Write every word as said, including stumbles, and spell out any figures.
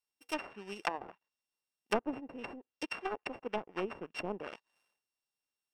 It's just who we are. Representation, it's not just about race or gender.